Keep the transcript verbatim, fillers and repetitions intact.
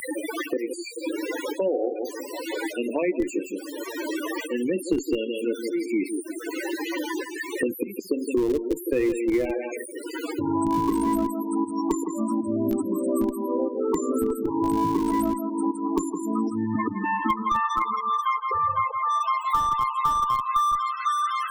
takes coal and hydrogen and mixes them in a preheater and feeds them to a liquid phase reaction.